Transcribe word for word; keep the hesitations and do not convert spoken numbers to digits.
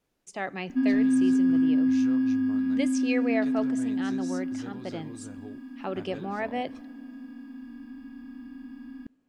Start my third season with you. This year we are focusing on the word confidence. How to get more of it?